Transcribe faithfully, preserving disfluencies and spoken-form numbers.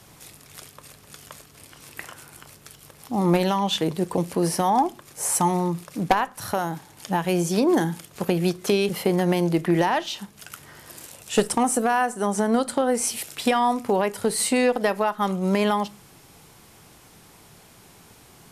On mélange les deux composants sans battre la résine pour éviter le phénomène de bullage. Je transvase dans un autre récipient pour être sûr d'avoir un mélange